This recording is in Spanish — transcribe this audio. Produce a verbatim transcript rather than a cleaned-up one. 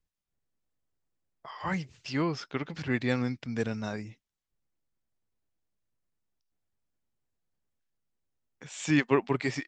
Ay, Dios, creo que preferiría no entender a nadie. Sí, por- porque si,